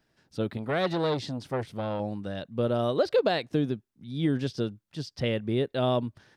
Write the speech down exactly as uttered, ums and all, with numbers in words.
So congratulations, first of all, on that. But uh, let's go back through the year just a just a tad bit. Um,